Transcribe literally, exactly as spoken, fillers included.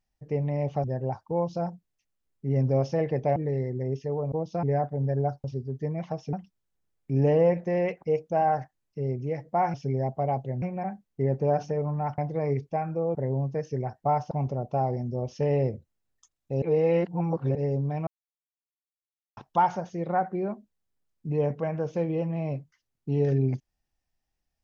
tiene que aprender las cosas. Y entonces el que está le, le dice, bueno, cosas, le va a aprender las cosas. Si tú tienes facilidad, léete estas eh, diez páginas, se le da para aprender, y yo te voy a hacer una entrevistando, pregunte si las pasa contratadas. Entonces, eh, como que menos las pasa así rápido, y después entonces viene y el